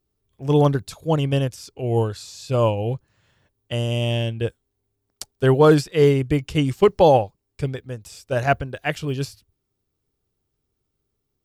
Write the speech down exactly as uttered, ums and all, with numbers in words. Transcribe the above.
a little under twenty minutes or so. And there was a big K U football commitment that happened actually just